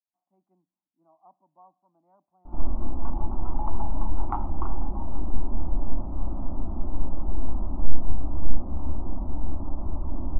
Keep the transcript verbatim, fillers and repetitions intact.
taken, you know, up above from an airplane.